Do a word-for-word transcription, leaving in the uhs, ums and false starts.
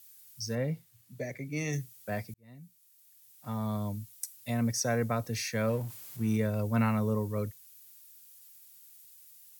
Zay. Back again. Back again. Um, and I'm excited about this show. We uh, went on a little road